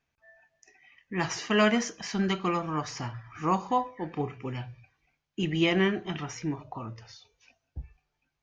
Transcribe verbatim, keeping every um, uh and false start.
Las flores son de color rosa, rojo o púrpura y vienen en racimos cortos.